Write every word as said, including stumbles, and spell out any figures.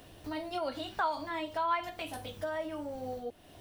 มันอยู่ที่โต๊ะไงก้อยมันติดสติกเกอร์อยู่